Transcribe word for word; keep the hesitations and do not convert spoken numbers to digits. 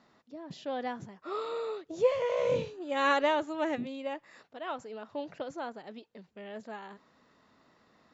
Yeah, sure. Then I was like, oh, yay! Yeah, then I was super happy. Then, but then I was in my home clothes, so I was like a bit embarrassed lah.